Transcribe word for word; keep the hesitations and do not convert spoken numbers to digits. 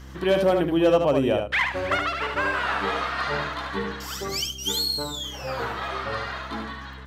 प्रिया थोड़ा नींबू ज्यादा पा दी यार।